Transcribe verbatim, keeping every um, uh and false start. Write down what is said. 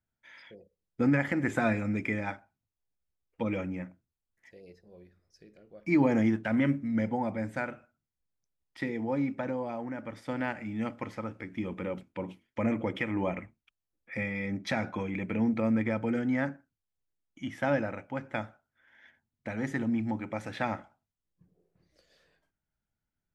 Sí, donde la gente sabe dónde queda Polonia. sí, es obvio, sí, tal cual. Y bueno, y también me pongo a pensar, che, voy y paro a una persona, y no es por ser despectivo, pero por poner cualquier lugar, eh, en Chaco, y le pregunto dónde queda Polonia, y sabe la respuesta. Tal vez es lo mismo que pasa allá.